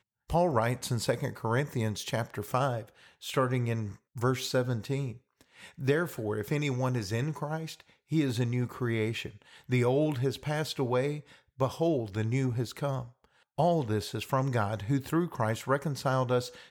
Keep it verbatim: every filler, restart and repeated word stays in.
Paul writes in Second Corinthians chapter five, starting in verse seventeen, "Therefore, if anyone is in Christ, he is a new creation. The old has passed away. Behold, the new has come. All this is from God, who through Christ reconciled us